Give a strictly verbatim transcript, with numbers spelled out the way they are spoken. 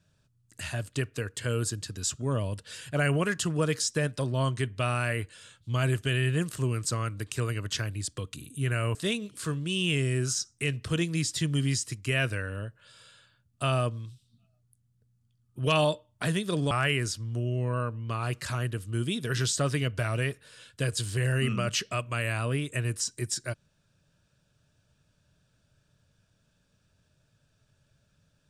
have dipped their toes into this world. And I wonder to what extent The Long Goodbye might have been an influence on The Killing of a Chinese Bookie. You know, thing for me is in putting these two movies together, um, well, I think The Lie is more my kind of movie. There's just something about it that's very mm. much up my alley, and it's it's. Uh,